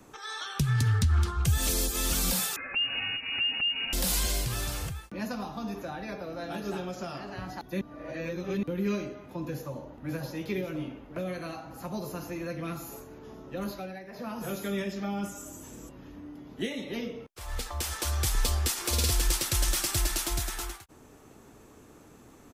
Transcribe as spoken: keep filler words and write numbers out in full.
皆様本日はありがとうございました。ありがとうございました。ありがとうございました。ぜひ、えー、より良いコンテストを目指していけるように我々がサポートさせていただきます。よろしくお願いいたします。よろしくお願いします。イエイイエイ。